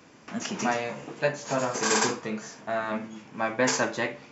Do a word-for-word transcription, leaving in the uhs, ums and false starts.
Okay, my let's start off with the good things. Um, my best subject